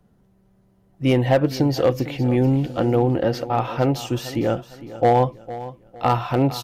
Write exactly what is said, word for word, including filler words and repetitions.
The inhabitants of the commune are known as "Arhançusiens" or "Arhançois".